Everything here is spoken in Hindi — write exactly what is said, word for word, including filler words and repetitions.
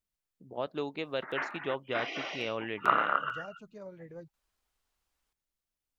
बहुत लोगों के वर्कर्स की जॉब जा चुकी है ऑलरेडी। जा चुके हैं ऑलरेडी भाई।